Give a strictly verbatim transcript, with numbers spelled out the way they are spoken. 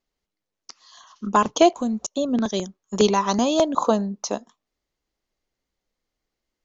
Beṛka-kent imenɣi di leɛnaya-nkent.